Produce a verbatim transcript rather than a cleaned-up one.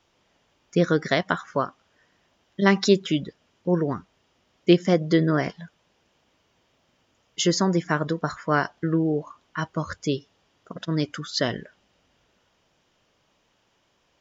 des regrets parfois, l'inquiétude au loin, des fêtes de Noël. Je sens des fardeaux parfois lourds à porter quand on est tout seul.